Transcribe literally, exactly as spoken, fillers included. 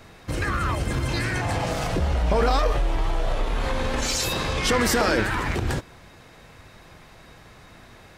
Hold up. Show me something.